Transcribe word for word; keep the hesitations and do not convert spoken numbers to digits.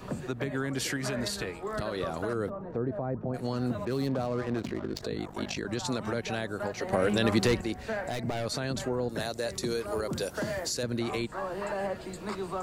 the bigger industries in the state. Oh, yeah. We're a thirty-five point one billion dollars industry to the state each year, just in the production agriculture part. And then if you take the ag bioscience world and add that to it, we're up to seventy-eight